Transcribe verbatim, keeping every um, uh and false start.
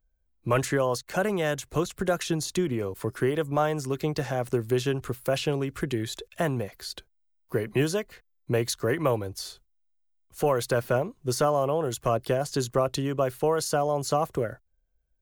Montreal's cutting-edge post-production studio for creative minds looking to have their vision professionally produced and mixed. Great music makes great moments. Forest F M, the Salon Owners podcast, is brought to you by Forest Salon Software.